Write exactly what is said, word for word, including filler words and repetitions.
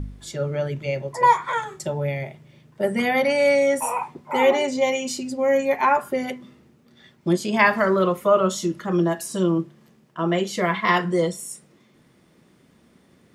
she'll really be able to, to wear it. But there it is. There it is, Yeti. She's wearing your outfit. When she have her little photo shoot coming up soon, I'll make sure I have this